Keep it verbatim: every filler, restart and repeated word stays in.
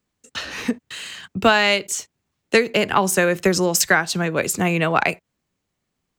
But there, and also if there's a little scratch in my voice, now you know why.